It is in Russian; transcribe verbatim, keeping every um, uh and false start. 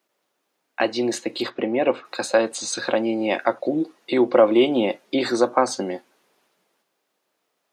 Один из таких примеров касается сохранения акул и управления их запасами.